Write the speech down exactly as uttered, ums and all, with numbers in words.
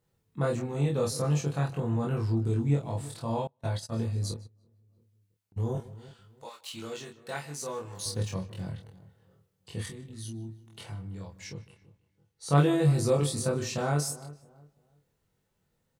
مجموعه داستانش رو تحت عنوان روبروی آفتاب در سال هزار و نهصد و نه با تیراژ ده هزار نسخه چاپ کرد که خیلی زود کمیاب شد. سال هزار و سیصد و شصت